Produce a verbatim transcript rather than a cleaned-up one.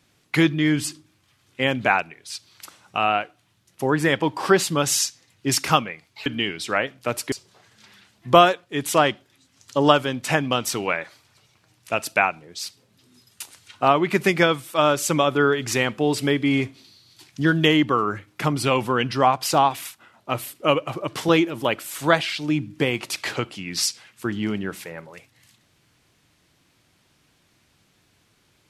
good news and bad news. Uh, for example, Christmas is coming. Good news, right? That's good. But it's like eleven, ten months away. That's bad news. Uh, we could think of uh, some other examples. Maybe your neighbor comes over and drops off a, a, a plate of like freshly baked cookies for you and your family.